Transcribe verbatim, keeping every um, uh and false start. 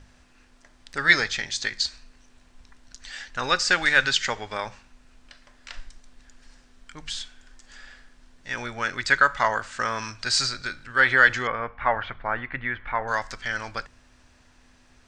the relay change states. Now let's say we had this trouble bell. Oops. And we went, we took our power from, this is, right here I drew a power supply. You could use power off the panel, but